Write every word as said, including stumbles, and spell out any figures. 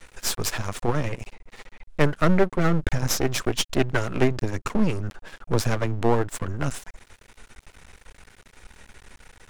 This was halfway. An underground passage which did not lead to the Queen was having bored for nothing.